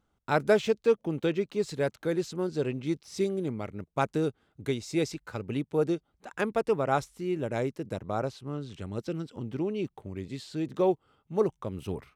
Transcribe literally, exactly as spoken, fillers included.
ارداہ شیتھ تہٕ کنُتأجی کِس رٮ۪تہٕ کٲلِس منٛز رنجیت سنگھ نہِ مرنہٕ پتہٕ گٔیہِ سیٲسی کھلبلی پٲدٕ، تہٕ اَمہِ پتہٕ وراثتی لڑایہٕ تہٕ دربارس منٛز جمٲژن ہٕنٛز أنٛدروٗنی خونریزی سۭتۍ گوٚو مُلک کمزور۔